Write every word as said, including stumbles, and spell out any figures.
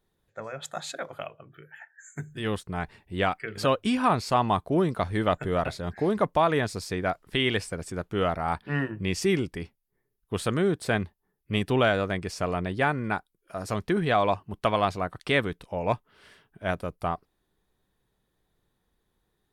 että voi ostaa seuraavan pyörän. Just näin. Ja Kyllä. se on ihan sama, kuinka hyvä pyörä se on, kuinka paljon sä siitä fiilistelet sitä pyörää, mm. niin silti, kun sä myyt sen, niin tulee jotenkin sellainen jännä, sellainen tyhjä olo, mutta tavallaan sellainen aika kevyt olo. Ja tota,